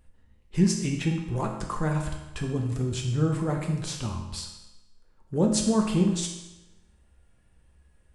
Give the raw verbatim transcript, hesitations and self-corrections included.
His agent brought the craft to one of those nerve-wracking stops. Once more, Kings.